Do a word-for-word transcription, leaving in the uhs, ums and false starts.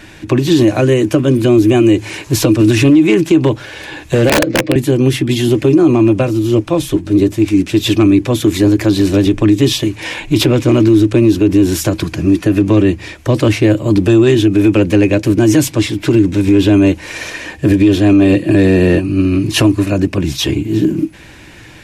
politycznej, ale to będą zmiany z całą pewnością niewielkie, bo Rada Polityczna musi być uzupełniona. Mamy bardzo dużo posłów, będzie tych, przecież mamy i posłów, i każdy jest w Radzie Politycznej i trzeba tę Radę uzupełnić zgodnie ze statutem. I te wybory po to się odbyły, żeby wybrać delegatów na zjazd, spośród których wybierzemy, wybierzemy e, członków Rady Politycznej.